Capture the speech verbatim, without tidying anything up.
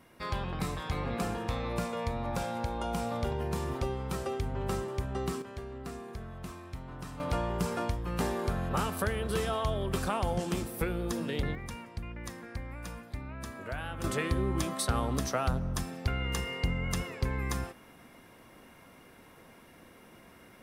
My friends, they all call me fooling, driving two weeks on the trot.